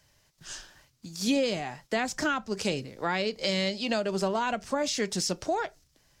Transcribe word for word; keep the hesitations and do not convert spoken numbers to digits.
Yeah, that's complicated, right? And, you know, there was a lot of pressure to support